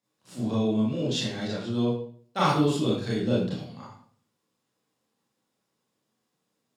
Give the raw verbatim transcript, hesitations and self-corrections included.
符合我们目前来讲，就是说大多数人可以认同嘛。